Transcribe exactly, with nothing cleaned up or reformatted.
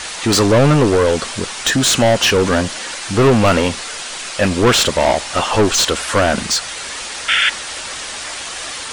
He was alone in the world with two small children, little money, and worst of all, a host of friends.